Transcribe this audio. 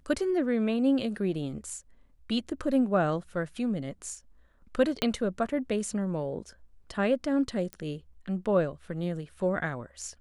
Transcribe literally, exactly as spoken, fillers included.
Put in the remaining ingredients. Beat the pudding well for a few minutes. Put it into a buttered basin or mold. Tie it down tightly and boil for nearly four hours.